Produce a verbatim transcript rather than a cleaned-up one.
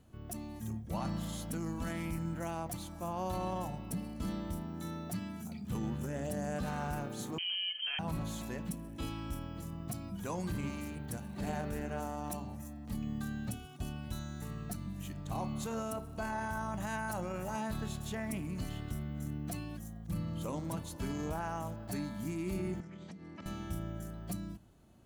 to watch the raindrops fall. I know that I've slowed down a step, don't need to have it all. She talks about how life has changed so much throughout the years.